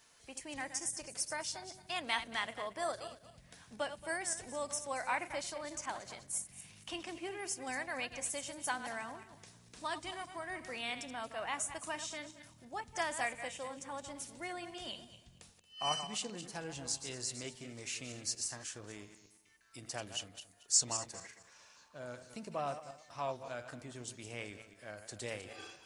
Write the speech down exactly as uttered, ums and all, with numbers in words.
between artistic expression and mathematical ability. But first, we'll explore artificial intelligence. Can computers learn or make decisions on their own? Plugged-in reporter Brianne DeMoco asked the question, what does artificial intelligence really mean? Artificial intelligence is making machines essentially intelligent, smarter. Uh, think about how uh, computers behave uh, today.